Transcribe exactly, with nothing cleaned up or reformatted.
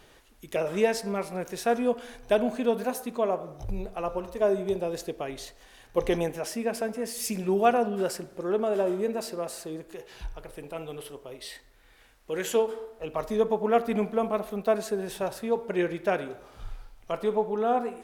Y cada día es más necesario dar un giro drástico a la, a la política de vivienda de este país. Porque mientras siga Sánchez, sin lugar a dudas, el problema de la vivienda se va a seguir acrecentando en nuestro país. Por eso, el Partido Popular tiene un plan para afrontar ese desafío prioritario. El Partido Popular